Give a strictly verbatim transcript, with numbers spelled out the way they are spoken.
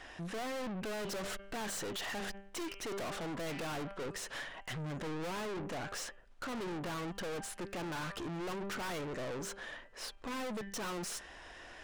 Varied birds of passage have ticked it off on their guidebooks, and when the wild ducks, coming down towards the Camargue in long triangles, spy the town's